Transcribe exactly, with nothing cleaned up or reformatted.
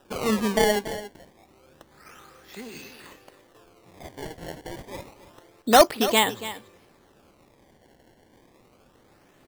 Nope, you can't.